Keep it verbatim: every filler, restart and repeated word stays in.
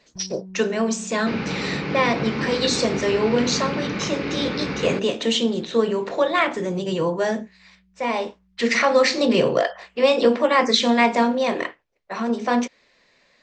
就没有香。那你可以选择油温稍微偏低一点点，就是你做油泼辣子的那个油温，在就差不多是那个油温，因为油泼辣子是用辣椒面嘛，然后你放。